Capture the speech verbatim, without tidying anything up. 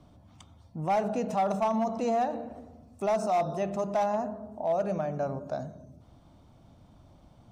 Verb की third form होती है, प्लस ऑब्जेक्ट होता है और रिमाइंडर होता है।